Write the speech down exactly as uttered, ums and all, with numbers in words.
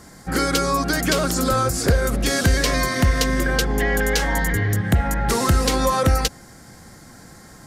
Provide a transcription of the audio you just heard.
Kırıldı gözler sevgili.